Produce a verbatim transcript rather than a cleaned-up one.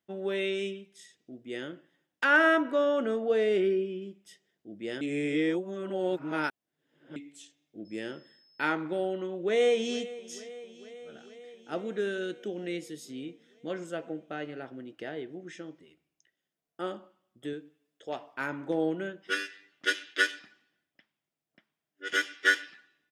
wait, ou bien I'm gonna wait, ou bien ou bien I'm gonna wait. Voilà. À vous de tourner ceci. Moi, je vous accompagne à l'harmonica et vous, vous chantez. un, deux, trois. I'm gonna...